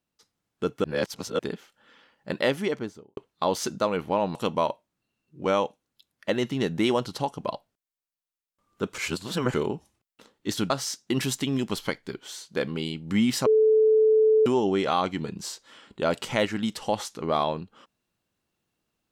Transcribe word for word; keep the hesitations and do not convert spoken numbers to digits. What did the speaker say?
the third perspective. And every episode, I'll sit down with one of them talk about, well, anything that they want to talk about. The purpose of the show is to discuss interesting new perspectives that may breathe some throw away arguments that are casually tossed around